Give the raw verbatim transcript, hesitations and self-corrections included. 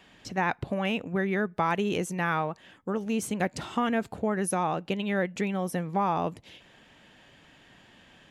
to that point where your body is now releasing a ton of cortisol, getting your adrenals involved.